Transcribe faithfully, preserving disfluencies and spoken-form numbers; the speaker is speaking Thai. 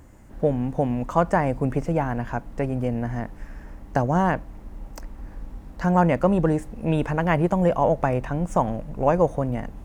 ผมผมเข้าใจคุณพิชยานะครับใจเย็นๆนะฮะแต่ว่าทางเราเนี่ยก็มีบริษัทมีพนักงานที่ต้องเลย์ออฟออกไปทั้งสองร้อยกว่าคนเนี่ย